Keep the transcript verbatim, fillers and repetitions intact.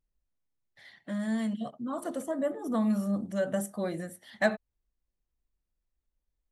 Ah, no- nossa, eu tô sabendo os nomes do- das coisas. É,